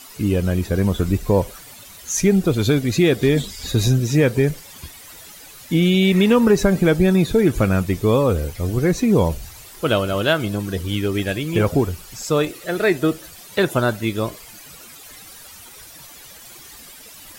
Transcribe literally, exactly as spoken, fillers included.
y analizaremos el disco ciento sesenta y siete, sesenta y siete. Y mi nombre es Ángel Appiani, soy el fanático del rock progresivo. Hola, hola, hola, mi nombre es Guido Vilariño. Te lo juro. Soy el Rey Tut, el fanático